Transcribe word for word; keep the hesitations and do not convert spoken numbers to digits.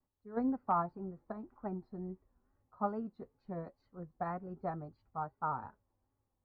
During the fighting, the Saint Quentin Collegiate Church was badly damaged by fire.